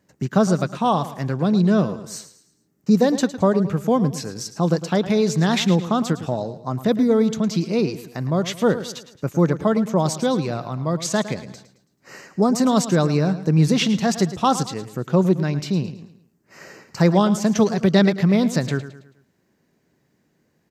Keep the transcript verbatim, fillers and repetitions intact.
because of a cough and a runny nose. He then took part in performances held at Taipei's National Concert Hall on February twenty-eighth and March first, before departing for Australia on March second. Once in Australia, the musician tested positive for COVID nineteen. Taiwan's Central Epidemic Command Center